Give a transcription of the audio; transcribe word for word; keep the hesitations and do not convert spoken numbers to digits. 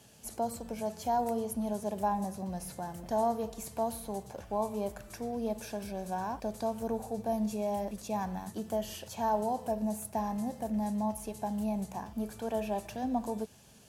Sposób, że ciało jest nierozerwalne z umysłem. To, w jaki sposób człowiek czuje, przeżywa, to to w ruchu będzie widziane. I też ciało pewne stany, pewne emocje pamięta. Niektóre rzeczy mogą być